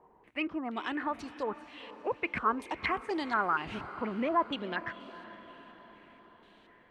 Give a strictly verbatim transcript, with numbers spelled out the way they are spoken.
thinking them unhealthy thoughts, it becomes a pattern in our life. このネガティブな